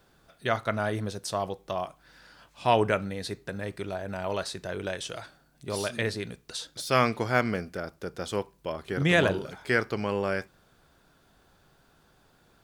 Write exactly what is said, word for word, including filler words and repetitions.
jahka nämä ihmiset saavuttaa haudan, niin sitten ei kyllä enää ole sitä yleisöä, jolle esiinnyttäisiin. Saanko hämmentää tätä soppaa kertomalla, kertomalla että